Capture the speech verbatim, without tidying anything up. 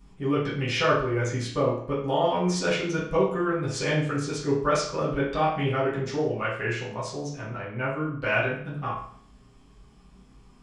He looked at me sharply as he spoke, but long sessions at poker and the San Francisco Press Club had taught me how to control my facial muscles, and I never batted an eye.